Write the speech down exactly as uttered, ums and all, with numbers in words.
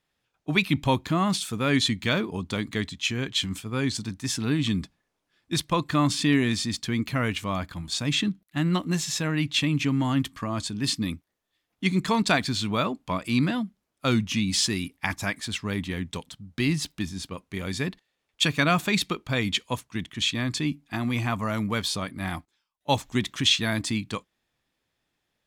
a weekly podcast for those who go or don't go to church and for those that are disillusioned. This podcast series is to encourage via conversation and not necessarily change your mind prior to listening. You can contact us as well by email, o g c at access radio dot biz, business dot B I Z. Check out our Facebook page, Off Grid Christianity, and we have our own website now, off grid christianity dot com.